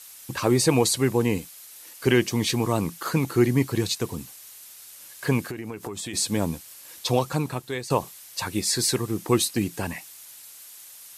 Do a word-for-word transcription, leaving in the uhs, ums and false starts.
다윗의 모습을 보니 그를 중심으로 한 큰 그림이 그려지더군. 큰 그림을 볼 수 있으면 정확한 각도에서 자기 스스로를 볼 수도 있다네.